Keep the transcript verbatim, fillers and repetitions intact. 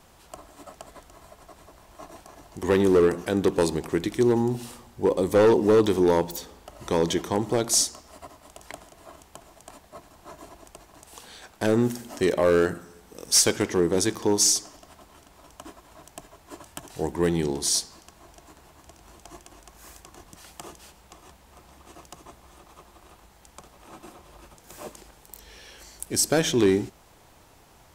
granular endoplasmic reticulum, a well, well-developed Golgi complex, and they are secretory vesicles or granules. Especially